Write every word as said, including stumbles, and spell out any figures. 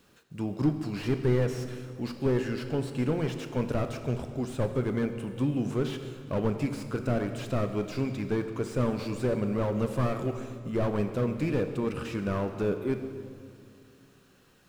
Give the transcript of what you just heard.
Do Grupo G P S, os colégios conseguiram estes contratos com recurso ao pagamento de luvas ao antigo secretário de Estado Adjunto da Educação, José Manuel Navarro, e ao então diretor regional da Educação.